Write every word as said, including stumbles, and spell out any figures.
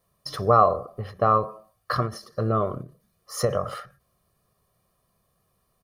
well if thou com'st alone, set off.